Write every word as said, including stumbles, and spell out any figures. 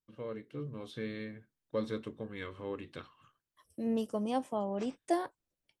favoritos, no sé cuál sea tu comida favorita. Mi comida favorita.